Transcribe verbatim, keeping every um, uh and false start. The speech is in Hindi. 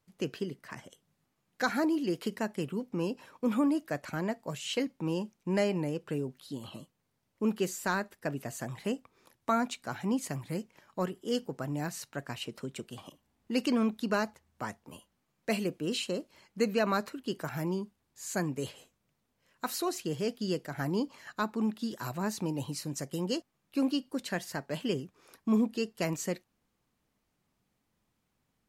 भी लिखा है। कहानी लेखिका के रूप में उन्होंने कथानक और शिल्प में नए नए प्रयोग किए हैं। उनके सात कविता संग्रह, पांच कहानी संग्रह और एक उपन्यास प्रकाशित हो चुके हैं, लेकिन उनकी बात बाद में। पहले पेश है दिव्या माथुर की कहानी संदेह। अफसोस ये है कि ये कहानी आप उनकी आवाज में नहीं सुन सकेंगे, क्योंकि कुछ अर्सा पहले मुंह के कैंसर